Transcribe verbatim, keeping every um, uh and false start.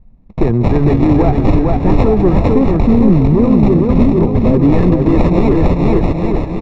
In the U S That's over fifteen million people by the end of this year.